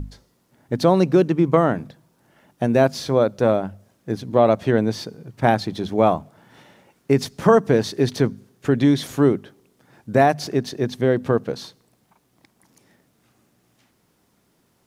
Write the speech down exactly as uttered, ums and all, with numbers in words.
It's only good to be burned. And that's what uh, is brought up here in this passage as well. Its purpose is to produce fruit. That's its, its very purpose.